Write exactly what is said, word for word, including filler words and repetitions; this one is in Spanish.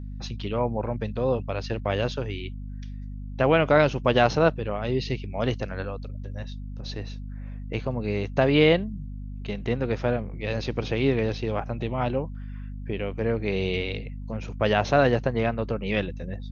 hacen quilombo, rompen todo para hacer payasos y está bueno que hagan sus payasadas, pero hay veces que molestan al otro, ¿entendés? Entonces, es como que está bien, que entiendo que, fueran, que hayan sido perseguidos, que haya sido bastante malo, pero creo que con sus payasadas ya están llegando a otro nivel, ¿entendés?